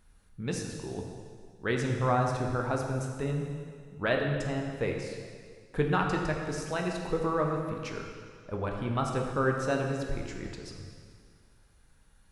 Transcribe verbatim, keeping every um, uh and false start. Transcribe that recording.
Missus Gould, raising her eyes to her husband's thin, red and tan face, could not detect the slightest quiver of a feature at what he must have heard said of his patriotism.